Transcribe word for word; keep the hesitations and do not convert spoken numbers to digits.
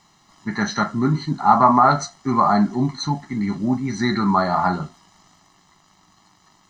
Mit der Stadt München abermals über einen Umzug in die Rudi-Sedlmayer-Halle.